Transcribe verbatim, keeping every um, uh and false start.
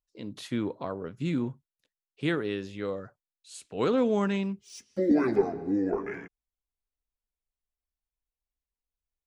into our review, here is your spoiler warning. Spoiler warning.